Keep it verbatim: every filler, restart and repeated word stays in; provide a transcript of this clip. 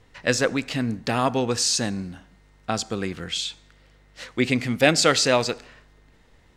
is that we can dabble with sin as believers. We can convince ourselves that